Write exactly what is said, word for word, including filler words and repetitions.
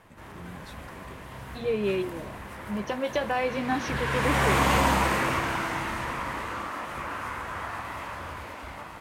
いえいえいえ、めちゃめちゃ大事な仕事ですよね。